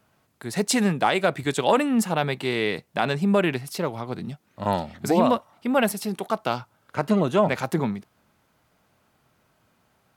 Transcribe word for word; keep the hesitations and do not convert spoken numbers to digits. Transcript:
그 새치는 나이가 비교적 어린 사람에게 나는 흰머리를 새치라고 하거든요. 어. 그래서 흰머, 흰머리랑 새치는 똑같다. 같은 거죠? 네, 같은 겁니다.